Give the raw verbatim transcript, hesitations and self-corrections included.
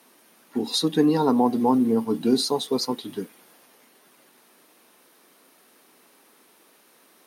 Pour soutenir l'amendement numéro deux cent soixante-deux.